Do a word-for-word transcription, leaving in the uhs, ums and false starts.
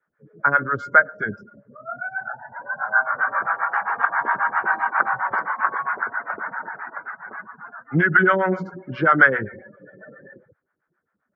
and respected. N'oublions jamais.